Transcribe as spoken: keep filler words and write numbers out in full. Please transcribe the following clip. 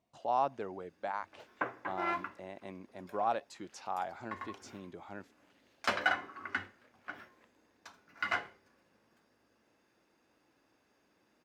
clawed their way back um, and, and, and brought it to a tie, one fifteen to one hundred.